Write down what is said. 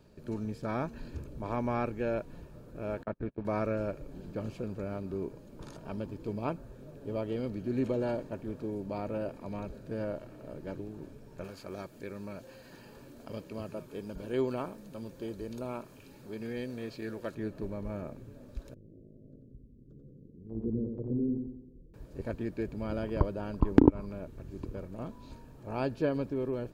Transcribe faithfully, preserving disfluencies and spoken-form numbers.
ඒ නිසා මහා මාර්ග කටයුතු බාර ජොන්සන් ෆර්නෑන්ඩෝ ඇමතිතුමාත් ඒ වගේම විදුලි බල කටයුතු බාර අමාත්‍ය ගරු තලසලා පෙරම ඇමතිතුමාටත් එන්න බැරි වුණා. නමුත් ඒ දෙන්නා වෙනුවෙන් මේ සියලු කටයුතු මම ඒ කටයුතු එතුමාලාගේ අවධානයට යොමු කරන්න කටයුතු කරනවා. රාජ්‍ය ඇමතිවරු